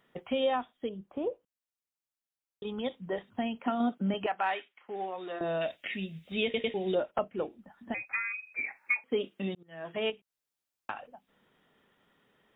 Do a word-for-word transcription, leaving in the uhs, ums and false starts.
Le T R C T, limite de cinquante mégabytes pour le, puis dix pour le upload. C'est une règle.